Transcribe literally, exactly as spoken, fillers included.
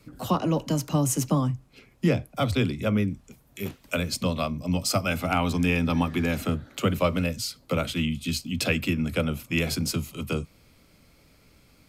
quite a lot does pass us by. Yeah, absolutely. I mean, it, and it's not, I'm, I'm not sat there for hours on the end. I might be there for twenty-five minutes, but actually you just, you take in the kind of the essence of, of the